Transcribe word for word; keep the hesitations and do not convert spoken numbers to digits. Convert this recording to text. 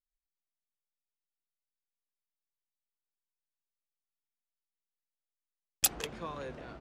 They call it... Uh,